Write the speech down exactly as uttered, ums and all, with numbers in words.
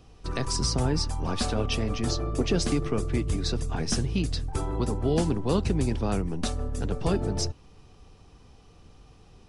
Exercise, lifestyle changes, or just the appropriate use of ice and heat. With a warm and welcoming environment and appointments